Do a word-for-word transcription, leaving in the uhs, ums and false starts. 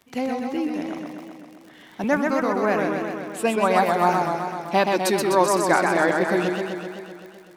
Tail detail. I never go to a wedding, same way after I had the two girls who got married, because you